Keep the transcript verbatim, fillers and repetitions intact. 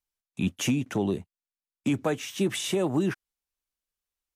и титулы, и почти все высшие